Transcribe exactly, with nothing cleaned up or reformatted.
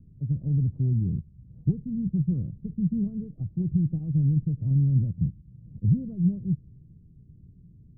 Okay, over the four years. Which do you prefer, sixty-two hundred or fourteen thousand of interest on your investment? If you would like more